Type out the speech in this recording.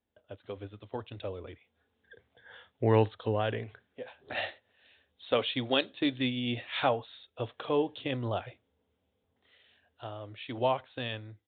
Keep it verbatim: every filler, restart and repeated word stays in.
Let's go visit the fortune teller lady. Worlds colliding. Yeah. So she went to the house of Ko Kim Lai. Um, she walks in,